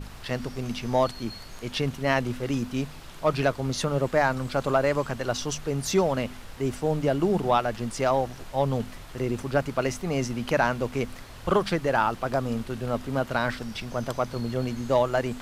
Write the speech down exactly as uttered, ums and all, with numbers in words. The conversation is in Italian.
centoquindici morti e centinaia di feriti. Oggi la Commissione europea ha annunciato la revoca della sospensione dei fondi all'UNRWA, l'agenzia ONU per i rifugiati palestinesi, dichiarando che procederà al pagamento di una prima tranche di cinquantaquattro milioni di dollari